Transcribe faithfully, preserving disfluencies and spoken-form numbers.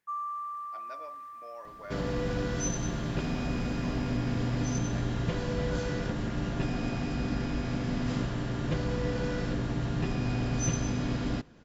I'm never more aware